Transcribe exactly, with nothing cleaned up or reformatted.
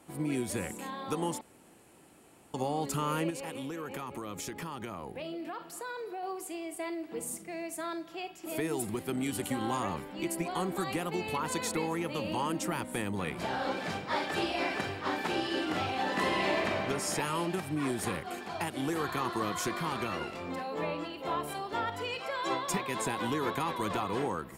Music. The most of all time is at Lyric Opera of Chicago. Raindrops on roses and whiskers on kittens. Filled with the music you love, it's the unforgettable classic story of the Von Trapp family. A deer, a female deer. The Sound of Music at Lyric Opera of Chicago. Tickets at lyric opera dot org.